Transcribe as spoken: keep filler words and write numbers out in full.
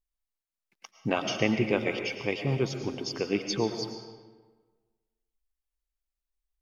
Nach ständiger Rechtsprechung des Bundesgerichtshofs